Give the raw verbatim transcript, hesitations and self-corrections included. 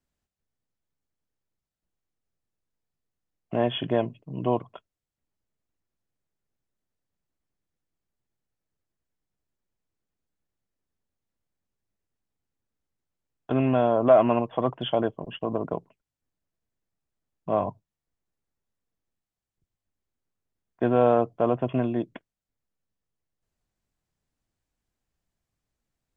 ماشي جامد، دورك. فيلم، لا ما انا ما اتفرجتش عليه فمش هقدر اجاوب. اه. كده تلاتة اتنين ليك.